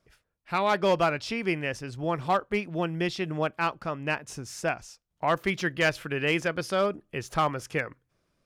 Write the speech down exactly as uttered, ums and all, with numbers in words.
How I go about achieving this is one heartbeat, one mission, one outcome, that's success. Our featured guest for today's episode is Thomas Kim.